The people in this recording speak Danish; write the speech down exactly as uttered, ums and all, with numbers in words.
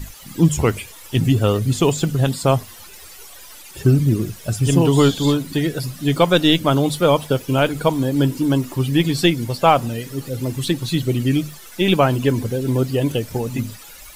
udtryk, end vi havde. Vi så simpelthen så kedelige ud. Altså, vi Jamen, så... du, du, det, altså, det kan godt være, at det ikke var nogen svær opskrift, United kom med, men de, man kunne virkelig se den fra starten af. Ikke? Altså, man kunne se præcis, hvad de ville hele vejen igennem på den måde, de angreb på. Og det,